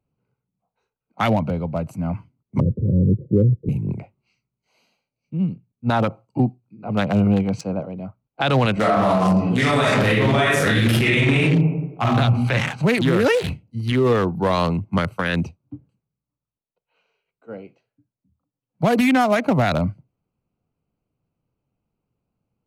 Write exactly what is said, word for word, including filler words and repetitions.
I want bagel bites now. My plan is working. Mm, not a. Oop, I'm not. I'm really gonna say that right now. I don't want to drive off. You don't like bagel bites? Are you kidding me? I'm not a fan. Wait, you're, really? You're wrong, my friend. Great. Why do you not like them, Adam?